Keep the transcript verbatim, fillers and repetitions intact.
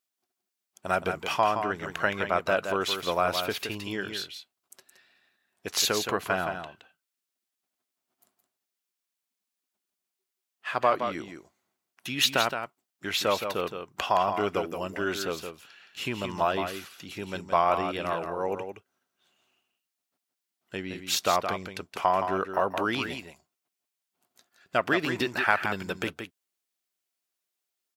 And I've been pondering and praying about that verse for the last fifteen years. It's so profound. How about you? Do you stop yourself to ponder the wonders of human life, the human body, and our world? Maybe stopping to ponder our breathing. Now, breathing didn't happen in the big